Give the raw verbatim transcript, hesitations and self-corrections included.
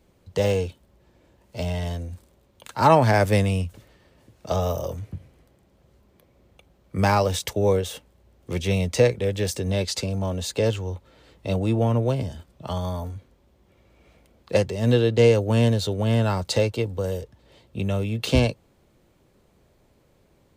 day. And I don't have any uh, malice towards Virginia Tech. They're just the next team on the schedule, and we want to win. Um, at the end of the day, a win is a win. I'll take it, but, you know, you can't